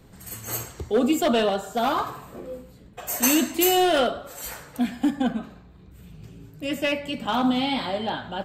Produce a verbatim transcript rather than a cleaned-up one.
어디서 배웠어? 유튜브. 이 새끼 다음에 아일라